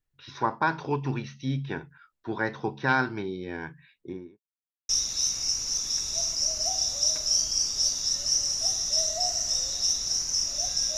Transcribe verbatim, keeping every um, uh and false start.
qui soit pas trop touristique pour être au calme et, euh, et